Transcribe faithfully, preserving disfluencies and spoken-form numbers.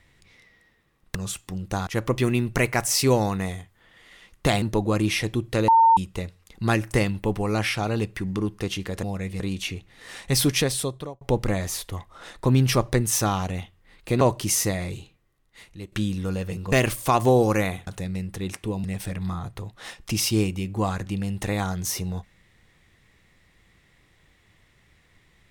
non spuntare, cioè proprio un'imprecazione. Tempo guarisce tutte le vite, ma il tempo può lasciare le più brutte cicatrici. È successo troppo presto. Comincio a pensare che no, chi sei. Le pillole vengono per favore mentre il tuo amore è fermato. Ti siedi e guardi mentre ansimo.